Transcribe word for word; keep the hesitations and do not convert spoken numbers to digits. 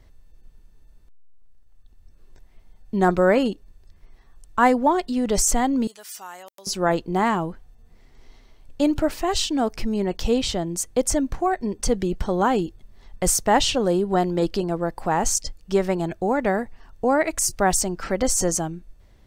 Number eight. I want you to send me the files right now. In professional communications, it's important to be polite, especially when making a request, giving an order, or expressing criticism.